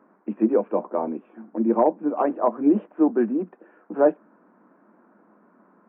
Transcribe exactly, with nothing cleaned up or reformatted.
Ich sehe die oft auch gar nicht. Und die Raupen sind eigentlich auch nicht so beliebt. Und vielleicht